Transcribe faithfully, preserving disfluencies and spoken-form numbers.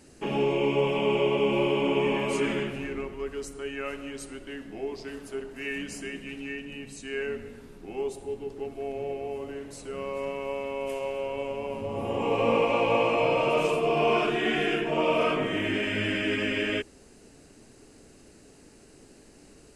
Благостояние святых Божьих церквей и соединений всех, Господу помолимся. Господи, помилуй.